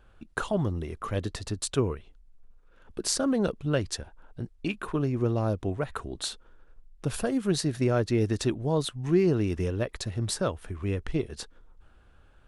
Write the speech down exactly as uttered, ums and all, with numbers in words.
the commonly accredited story, but summing up later and equally reliable records, the favour is of the idea that it was really the Elector himself who reappeared.